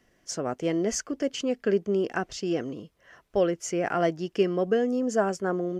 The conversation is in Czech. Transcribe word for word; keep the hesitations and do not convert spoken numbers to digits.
Sovat je neskutečně klidný a příjemný. Policie ale díky mobilním záznamům